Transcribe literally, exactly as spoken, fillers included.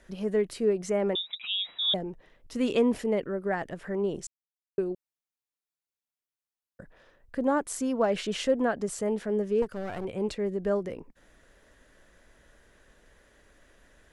hitherto examined him, to the infinite regret of her niece, who could not see why she should not descend from the vehicle and enter the building.